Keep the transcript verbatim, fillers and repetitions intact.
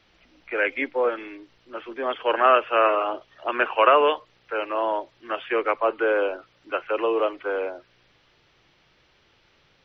que el equipo en las últimas jornadas ha, ha mejorado, pero no, no ha sido capaz de, de hacerlo durante